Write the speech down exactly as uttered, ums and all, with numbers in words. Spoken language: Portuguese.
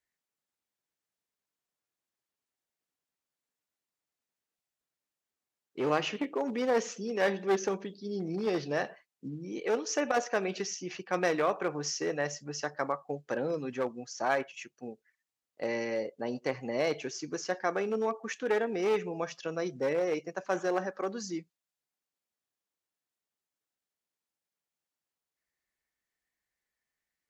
Eu acho que combina sim, né, as duas são pequenininhas, né, e eu não sei basicamente se fica melhor para você, né, se você acaba comprando de algum site, tipo, eh, na internet, ou se você acaba indo numa costureira mesmo, mostrando a ideia e tenta fazer ela reproduzir.